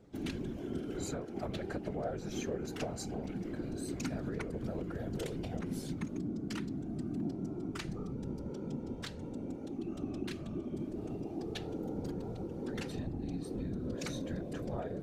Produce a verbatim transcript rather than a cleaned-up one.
So I'm going to cut the wires as short as possible because every little milligram really counts. Bring in these new stripped wires.